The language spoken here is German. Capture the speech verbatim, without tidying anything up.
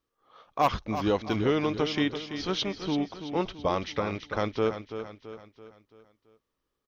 Achten Sie auf den Höhenunterschied zwischen Zug und Bahnsteinkante.